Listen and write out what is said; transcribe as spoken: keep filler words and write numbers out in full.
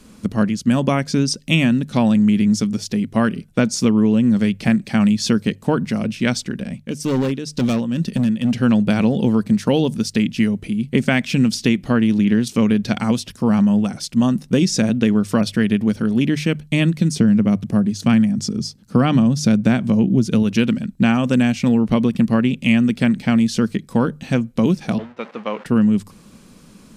the party's mailboxes, and calling meetings of the state party. That's the ruling of a Kent County Circuit Court judge yesterday. It's the latest development in an internal battle over control of the state G O P. A faction of state party leaders voted to oust Karamo last month. They said they were frustrated with her leadership and concerned about the party's finances. Karamo said that vote was illegitimate. Now the National Republican Party and the Kent County Circuit Court have both held that the vote to remove